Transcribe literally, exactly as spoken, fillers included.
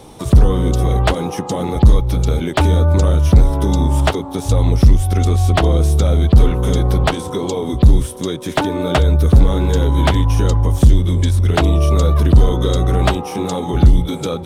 Строю твои панчи панакоты далеки от мрачных туз. Кто-то самый шустрый за собой оставит только этот безголовый куст. В этих кинолентах мания величия повсюду, безграничная тревога, ограничена валюта. Да,